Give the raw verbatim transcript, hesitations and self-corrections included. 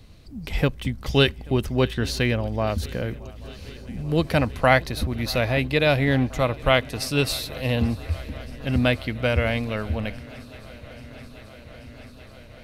helped you click with what you're seeing on LiveScope? What kind of practice would you say, hey, get out here and try to practice this, and it'll make you a better angler when it